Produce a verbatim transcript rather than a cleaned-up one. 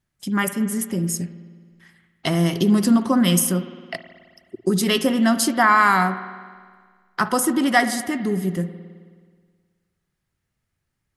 que mais tem desistência. É, e muito no começo. O direito, ele não te dá a possibilidade de ter dúvida.